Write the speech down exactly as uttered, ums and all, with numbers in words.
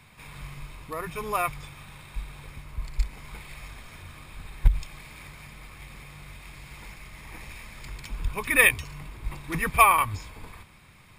Rudder to the left. Hook it in with your palms.